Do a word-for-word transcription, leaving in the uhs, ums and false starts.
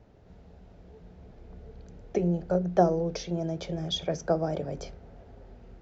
ты никогда лучше не начинаешь разговаривать